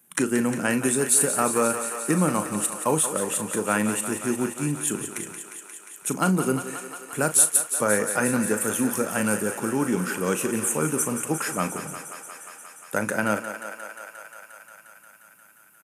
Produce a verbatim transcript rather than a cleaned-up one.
Gerinnung eingesetzte, aber immer noch nicht ausreichend gereinigte Herodin zurückgibt. Zum anderen platzt bei einem der Versuche einer der Collodiumschläuche infolge von Druckschwankungen. Dank einer